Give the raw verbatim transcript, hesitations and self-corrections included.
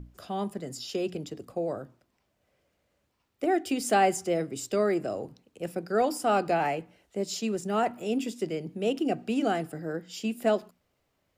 confidence shaken to the core. There are two sides to every story, though. If a girl saw a guy that she was not interested in making a beeline for her, she felt